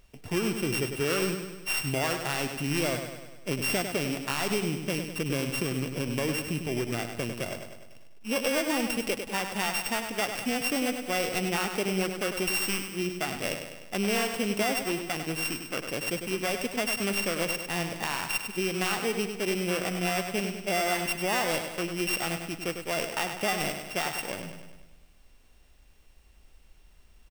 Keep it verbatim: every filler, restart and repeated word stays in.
Proof is a very smart idea and something I didn't think to mention and most people would not think of. The Airline Ticket Podcast talks about canceling a flight and not getting your purchase seat refunded. American does refund your seat purchase if you write to customer service and ask. The amount will be put in your American Airlines wallet for use on a future flight. I've done it, Jocelyn.